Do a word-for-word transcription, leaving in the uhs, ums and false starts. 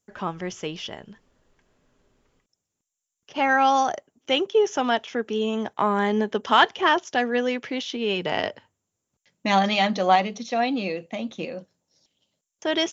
conversation. Carol, thank you so much for being on the podcast. I really appreciate it. Melanie, I'm delighted to join you. Thank you. So to